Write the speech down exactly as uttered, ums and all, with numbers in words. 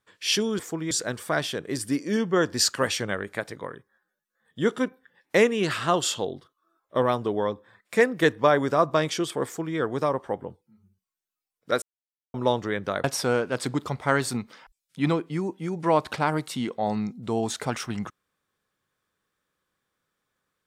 Shoes, full use, and fashion is the uber discretionary category. You could, any household around the world can get by without buying shoes for a full year without a problem. That's laundry and diapers. That's a, that's a good comparison. You know, you, you brought clarity on those cultural ingredients.